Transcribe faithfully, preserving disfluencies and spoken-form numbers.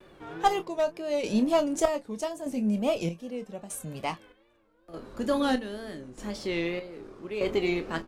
하늘고등학교의 임향자 교장선생님의 얘기를 들어봤습니다. 어, 그동안은 사실 우리 애들이 밖에